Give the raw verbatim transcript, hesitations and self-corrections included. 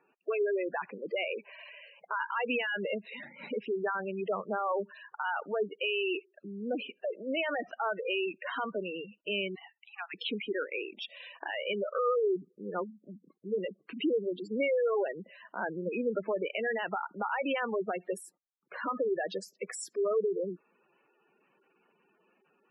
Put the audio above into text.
way, way, way back in the day. Uh, I B M, if if you're young and you don't know, uh, was a mammoth of a company in you know the computer age. Uh, in the early, you know, when the computers were just new, and um, you know even before the internet, but, but I B M was like this company that just exploded in